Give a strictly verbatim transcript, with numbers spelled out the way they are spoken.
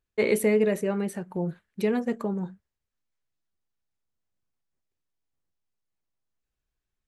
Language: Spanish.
E- Ese desgraciado me sacó. Yo no sé cómo.